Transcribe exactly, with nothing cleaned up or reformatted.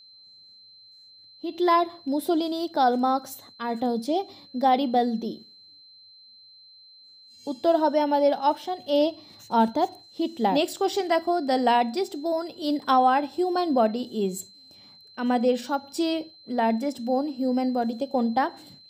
Hitler, Mussolini, Karl Marx, আরটা হচ্ছে গারিবালদি। উত্তর হবে আমাদের অপশান এ অর্থাৎ হিটলার। নেক্সট কোশ্চেন দেখো, দ্য লার্জেস্ট বোন in our human body is. আমাদের সবচেয়ে লার্জেস্ট বোন হিউম্যান বডিতে কোনটা?